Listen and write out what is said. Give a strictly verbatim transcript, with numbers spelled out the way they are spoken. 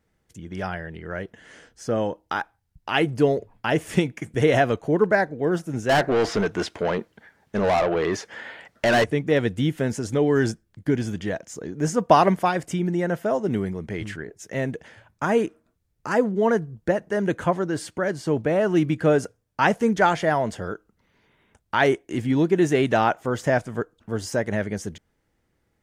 The irony, right? So I I don't I think they have a quarterback worse than Zach Wilson at this point in a lot of ways. And I think they have a defense that's nowhere as good as the Jets. This is a bottom five team in the N F L, the New England Patriots. And I I want to bet them to cover this spread so badly because I think Josh Allen's hurt. I if you look at his A DOT, first half versus second half against the